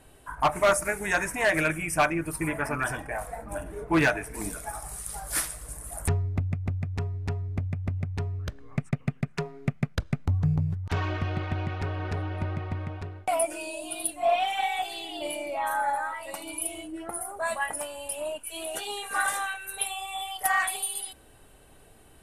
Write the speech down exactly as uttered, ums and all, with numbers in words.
आपके पास तरह कोई आदेश नहीं आया कि लड़की की शादी है तो उसके लिए पैसा दे सकते हैं आप? कोई आदेश नहीं। बने की मम्मी गई